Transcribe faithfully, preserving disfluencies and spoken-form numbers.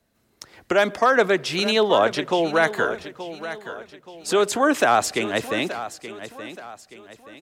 But I'm part of a genealogical record. So it's worth asking, I think.